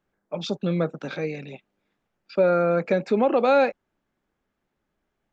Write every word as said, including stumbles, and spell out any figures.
ابسط مما تتخيل يعني. فكانت في مره بقى،